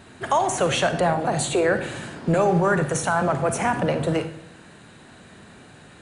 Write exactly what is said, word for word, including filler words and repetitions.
Also shut down last year. No word at this time on what's happening to the